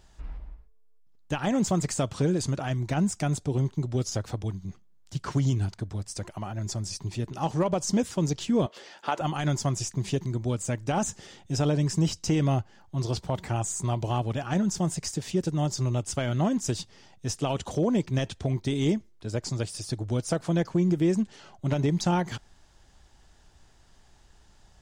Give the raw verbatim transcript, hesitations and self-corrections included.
Der einundzwanzigster April ist mit einem ganz, ganz berühmten Geburtstag verbunden. Die Queen hat Geburtstag am einundzwanzigsten vierten Auch Robert Smith von The Cure hat am einundzwanzigsten vierten Geburtstag. Das ist allerdings nicht Thema unseres Podcasts Na Bravo. Der einundzwanzigster vierte neunzehnhundertzweiundneunzig ist laut chroniknet punkt de der sechsundsechzigste Geburtstag von der Queen gewesen. Und an dem Tag